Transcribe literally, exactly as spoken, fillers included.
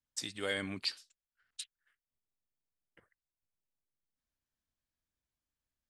Sí, llueve mucho.